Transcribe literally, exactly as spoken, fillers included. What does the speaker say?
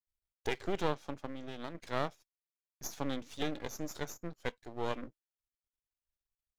Der Köter von Familie Landgraf ist von den vielen Essensresten fett geworden.